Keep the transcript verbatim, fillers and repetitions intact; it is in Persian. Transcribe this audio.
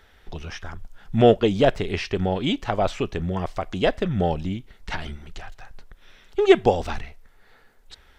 گذاشتم. موقعیت اجتماعی توسط موفقیت مالی تعیین می‌گردد. این یه باوره.